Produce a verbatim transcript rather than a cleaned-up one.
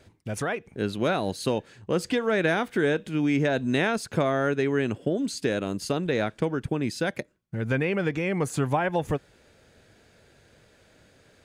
That's right. As well. So let's get right after it. We had NASCAR. They were in Homestead on Sunday, October twenty-second. The name of the game was Survival for...